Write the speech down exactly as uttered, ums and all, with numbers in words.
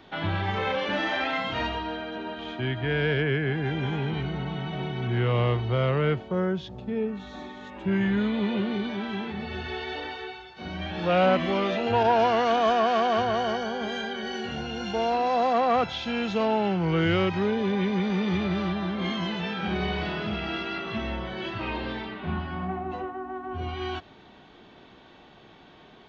She gave your very first kiss to you. That was Laura, but she's only a dream.